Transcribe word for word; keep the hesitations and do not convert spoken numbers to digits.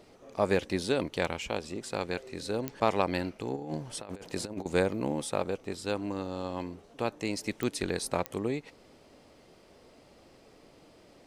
avertizăm, chiar așa zic, să avertizăm Parlamentul, să avertizăm Guvernul, să avertizăm toate instituțiile statului